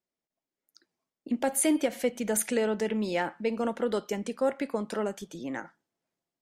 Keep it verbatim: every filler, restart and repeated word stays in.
In pazienti affetti da sclerodermia vengono prodotti anticorpi contro la titina.